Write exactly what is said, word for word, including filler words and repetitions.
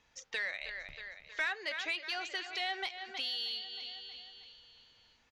through it. From the tracheal system, the